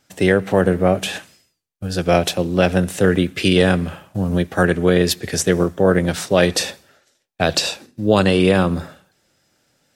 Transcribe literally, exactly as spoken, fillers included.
at the airport at about, it was about eleven thirty p.m. when we parted ways because they were boarding a flight at one a.m.